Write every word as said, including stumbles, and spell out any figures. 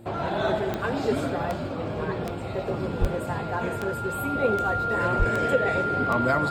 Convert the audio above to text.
How do you describe the impact that the rookie has had? Got his first receiving touchdown today. Um, that was